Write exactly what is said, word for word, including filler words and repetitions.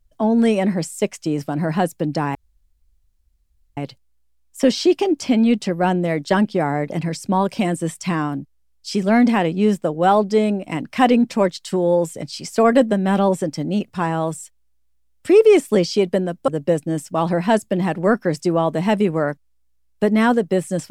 only in her sixties when her husband died. So she continued to run their junkyard in her small Kansas town. She learned how to use the welding and cutting torch tools, and she sorted the metals into neat piles. Previously, she had been the, the business while her husband had workers do all the heavy work, but now the business